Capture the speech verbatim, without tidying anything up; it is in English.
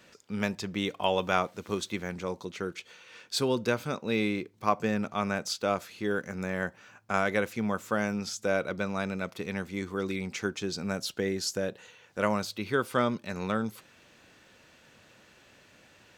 meant to be all about the post-evangelical church. So we'll definitely pop in on that stuff here and there. Uh, I got a few more friends that I've been lining up to interview who are leading churches in that space that, that I want us to hear from and learn from.